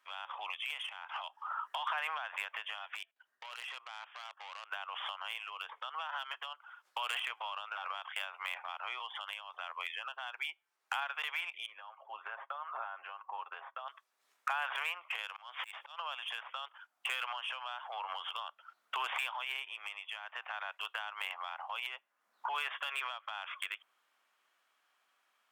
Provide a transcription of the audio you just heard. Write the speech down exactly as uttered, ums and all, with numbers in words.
و خروجی شهرها. آخرین وضعیت جوی: بارش برف و باران در استانهای لرستان و همدان، بارش باران در برخی از محورهای استانهای آذربایجان غربی، اردبیل، ایلام، خوزستان، زنجان، کردستان، قزوین، کرمان، سیستان و بلوچستان، کرمانشاه و هرمزگان. توصیه‌های ایمنی جهت تردد در محورهای کوهستانی و برفگیری